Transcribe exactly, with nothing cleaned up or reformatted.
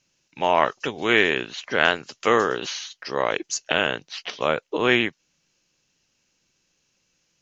Marked with transverse stripes and slightly